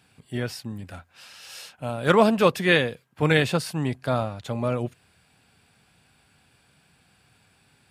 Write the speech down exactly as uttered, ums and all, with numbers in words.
이었습니다. 아, 여러분 한 주 어떻게 보내셨습니까? 정말